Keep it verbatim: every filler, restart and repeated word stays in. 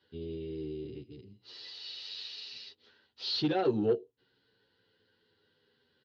えー、し、白魚。